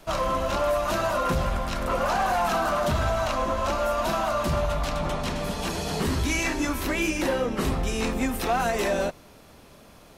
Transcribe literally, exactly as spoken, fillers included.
Give you freedom, give you fire.